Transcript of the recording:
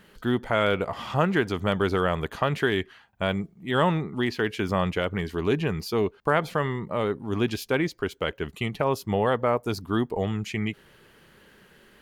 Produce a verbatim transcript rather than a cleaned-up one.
group had hundreds of members around the country, and your own research is on Japanese religion. So perhaps from a religious studies perspective, can you tell us more about this group, Om Shinrikyo?